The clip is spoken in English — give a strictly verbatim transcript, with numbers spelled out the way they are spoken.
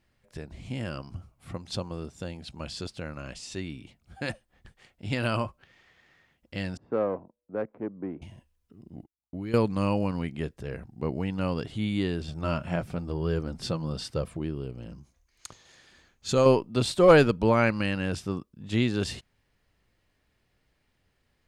in him from some of the things my sister and I see, you know, and so that could be. We'll know when we get there, but we know that he is not having to live in some of the stuff we live in. So the story of the blind man is the Jesus